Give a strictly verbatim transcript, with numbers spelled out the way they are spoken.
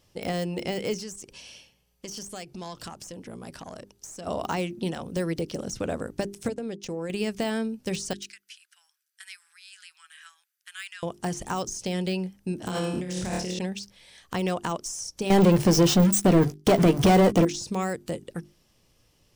And, and it's just, it's just like mall cop syndrome, I call it. So I, you know, they're ridiculous, whatever. But for the majority of them, they're such good people, and they really want to help. And I know us outstanding um, nurse practitioners. I know outstanding physicians that are get they get it, that are smart, that are